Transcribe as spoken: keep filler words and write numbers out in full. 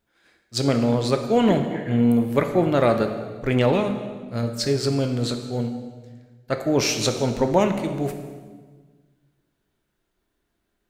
земельного закону. Верховна Рада прийняла цей земельний закон. Також закон про банки був